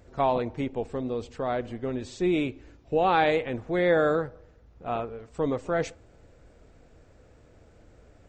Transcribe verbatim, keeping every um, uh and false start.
calling people from those tribes. You're going to see why and where, uh, from a fresh